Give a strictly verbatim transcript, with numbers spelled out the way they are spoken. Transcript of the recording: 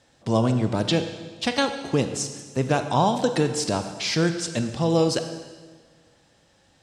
Blowing your budget? Check out Quince. They've got all the good stuff, shirts and polos.